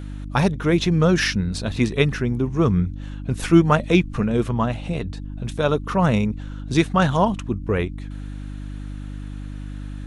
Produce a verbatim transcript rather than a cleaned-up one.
I had great emotions at his entering the room, and threw my apron over my head, and fell a-crying, as if my heart would break.